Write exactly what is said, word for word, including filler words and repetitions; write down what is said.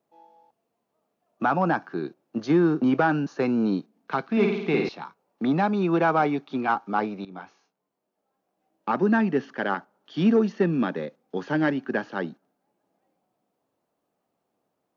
まもなくじゅうにばん線に各駅停車南浦和行きが参ります。危ないですから黄色い線までお下がりください。